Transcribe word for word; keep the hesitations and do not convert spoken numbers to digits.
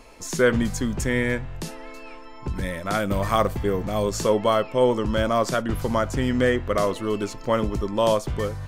seventy-two ten. Man, I didn't know how to feel. I was so bipolar, man. I was happy for my teammate, but I was real disappointed with the loss. But